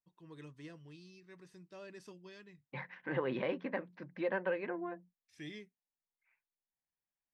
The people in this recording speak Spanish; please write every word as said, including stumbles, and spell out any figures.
Como que los veía muy representados en esos weones. Me voy ahí, que tu tío eran rockeros, weón. Sí.